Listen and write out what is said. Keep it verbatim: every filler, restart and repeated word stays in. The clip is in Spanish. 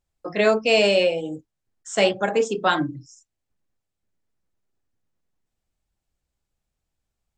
Yo creo que seis participantes.